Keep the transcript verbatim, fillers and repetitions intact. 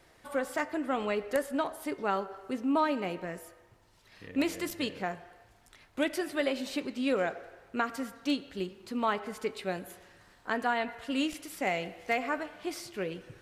for a second runway does not sit well with my neighbours. Yeah, Mister Yeah, Speaker, yeah. Britain's relationship with Europe matters deeply to my constituents, and I am pleased to say they have a history